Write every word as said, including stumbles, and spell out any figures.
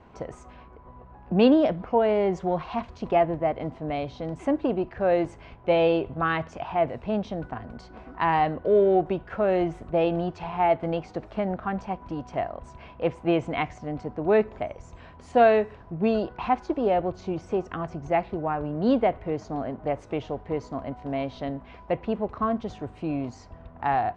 Many employers will have to gather that information simply because they might have a pension fund um, or because they need to have the next of kin contact details if there's an accident at the workplace. So we have to be able to set out exactly why we need that personal, that special personal information, but people can't just refuse uh,